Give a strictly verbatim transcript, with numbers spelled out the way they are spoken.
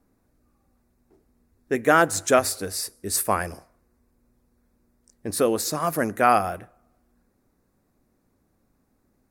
that God's justice is final. And so a sovereign God